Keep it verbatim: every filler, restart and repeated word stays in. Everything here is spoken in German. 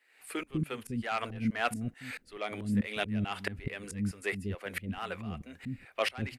fünfundfünfzig Jahren der Schmerzen. So lange musste England ja nach der W M sechsundsechzig auf ein Finale warten. Wahrscheinlich